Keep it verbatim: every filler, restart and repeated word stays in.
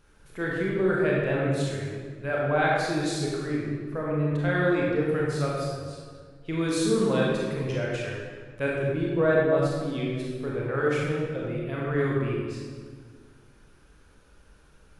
Derhuber had demonstrated that wax is secreted from an entirely different substance. He was soon led to conjecture that the bee bread must be used for the nourishment of the embryo bees.